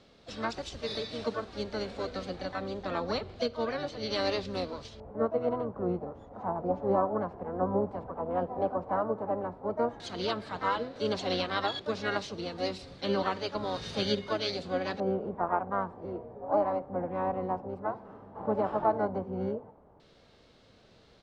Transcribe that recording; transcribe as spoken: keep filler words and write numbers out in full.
Más del setenta y cinco por ciento de fotos del tratamiento a la web te cobran los alineadores nuevos. No te vienen incluidos. O sea, había subido algunas, pero no muchas, porque al final me costaba mucho hacer las fotos, salían fatal y no se veía nada, pues no las subía. Entonces, en lugar de como seguir con ellos, volver a pedir y pagar más y otra vez volver a ver en las mismas, pues ya fue cuando decidí